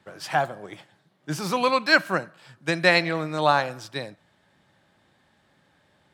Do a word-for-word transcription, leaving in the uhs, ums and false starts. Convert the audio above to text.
haven't we? This is a little different than Daniel in the lion's den.